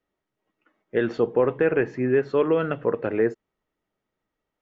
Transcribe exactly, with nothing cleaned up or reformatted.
El soporte reside sólo en la fortaleza.